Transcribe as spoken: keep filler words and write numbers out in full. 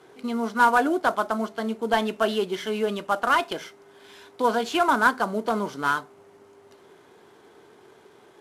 не нужна валюта, потому что никуда не поедешь и ее не потратишь, то зачем она кому-то нужна?